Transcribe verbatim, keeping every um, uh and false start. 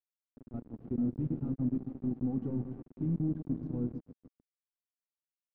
Genau, das Digital haben richtig großes Mojo, klingt gut, gutes Holz.